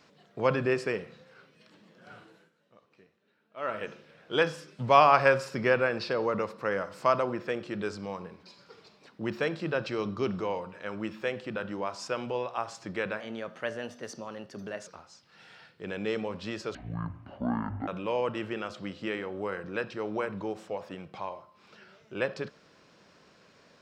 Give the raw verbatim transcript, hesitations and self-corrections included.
What did they say? Okay. All right. Let's bow our heads together and share a word of prayer. Father, we thank you this morning. We thank you that you're a good God, and we thank you that you assemble us together in your presence this morning to bless us. In the name of Jesus, we pray that, Lord, even as we hear your word, let your word go forth in power. Let it